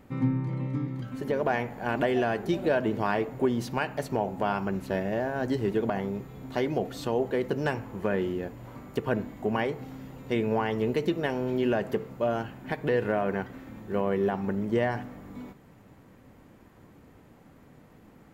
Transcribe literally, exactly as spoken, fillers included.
Xin chào các bạn, à, đây là chiếc điện thoại Q Smart S một và mình sẽ giới thiệu cho các bạn thấy một số cái tính năng về chụp hình của máy. Thì ngoài những cái chức năng như là chụp uh, H D R nè, rồi làm mịn da,